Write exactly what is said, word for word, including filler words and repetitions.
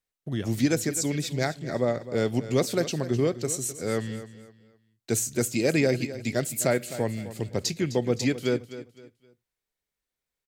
Oh ja. Wo wir das jetzt so nicht merken, aber äh, wo, du hast vielleicht schon mal gehört, dass es ähm, dass, dass die Erde ja die ganze Zeit von, von Partikeln bombardiert wird,